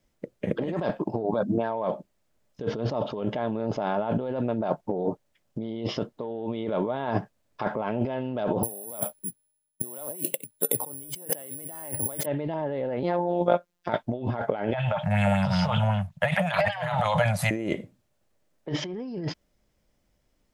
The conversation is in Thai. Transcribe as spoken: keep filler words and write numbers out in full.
อันนี้ก็แบบโหแบบแนวแบบสืบสวนสอบสวนกลางเมืองสหรัฐด้วยแล้วมันแบบโหมีศัตรูมีแบบว่าหักหลังกันแบบโอ้โหแบบดูแล้วไอ้ไอ้ไอ้คนนี้เชื่อใจไม่ได้ไว้ใจไม่ได้เลยอะไรเงี้ยโอ้แบบหักมุมหักหลังกันแบบอืมอืมอันนี้เป็นหนังใช่ไหมครับหรือว่าเป็นซีรีส์เป็นซีรีส์